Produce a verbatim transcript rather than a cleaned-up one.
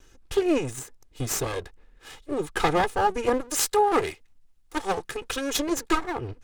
"Please," he said, "you have cut off all the end of the story. The whole conclusion is gone."